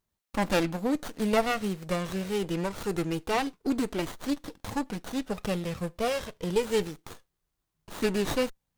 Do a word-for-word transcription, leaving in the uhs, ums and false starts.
Quand elles broutent, il leur arrive d'ingérer des morceaux de métal ou de plastique trop petits pour qu'elles les repèrent et les évitent. Ces déchets